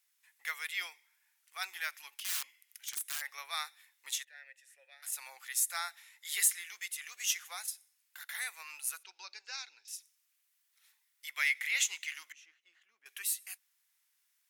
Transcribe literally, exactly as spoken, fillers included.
говорил в Евангелии от Луки, шестая глава, мы читаем эти слова самого Христа. «Если любите любящих вас, какая вам за то благодарность? Ибо и грешники, любящих их, любят». То есть это